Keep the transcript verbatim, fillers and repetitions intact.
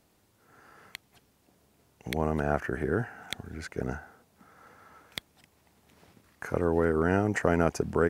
what I'm after here. We're just gonna cut our way around, try not to break